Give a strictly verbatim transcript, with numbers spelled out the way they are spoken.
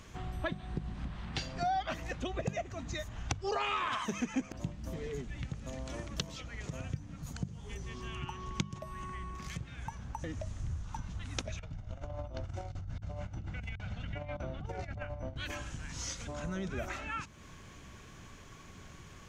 はい止めねえこっちおら鼻水だ